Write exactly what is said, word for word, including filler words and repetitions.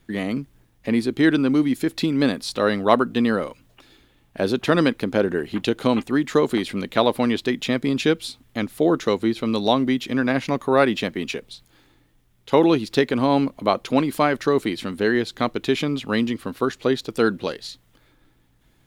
gang, and he's appeared in the movie fifteen minutes starring Robert De Niro. As a tournament competitor, he took home three trophies from the California State Championships and four trophies from the Long Beach International Karate Championships. Total, he's taken home about twenty-five trophies from various competitions ranging from first place to third place.